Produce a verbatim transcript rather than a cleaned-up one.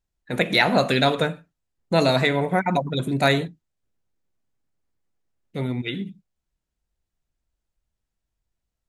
Tác giả là từ đâu ta? Nó là hay văn hóa Đông hay là phương Tây? Là người Mỹ.